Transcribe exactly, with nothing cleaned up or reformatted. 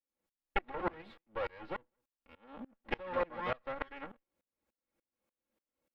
But is it?